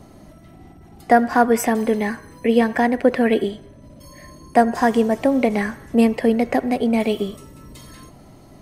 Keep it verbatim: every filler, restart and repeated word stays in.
Tamphabu samduna Priyankana puthorei. Tamphagi matungdana Memthoina tapna inarei.